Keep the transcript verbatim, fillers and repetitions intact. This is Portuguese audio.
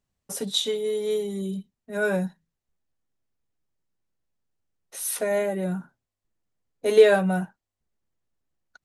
Gosto de. Ah, sério. Ele ama.